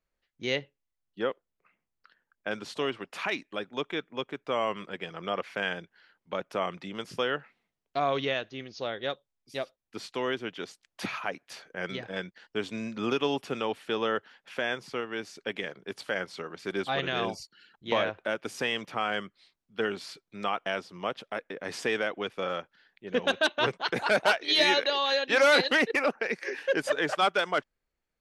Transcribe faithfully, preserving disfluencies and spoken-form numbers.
Yeah. Yep. And the stories were tight. Like look at look at um again, I'm not a fan, but um Demon Slayer. Oh yeah, Demon Slayer. Yep. Yep. The stories are just tight and Yeah. and there's n- little to no filler. Fan service, again, it's fan service. It is I what it know. is. But Yeah. at the same time, there's not as much. I I say that with a, you know, with with you Yeah, no, I know what understand. I mean? Like, it's it's not that much.